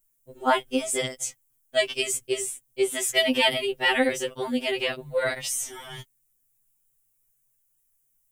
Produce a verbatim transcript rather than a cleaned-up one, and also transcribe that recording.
what is it? Like, is, is, is this gonna get any better, or is it only gonna get worse?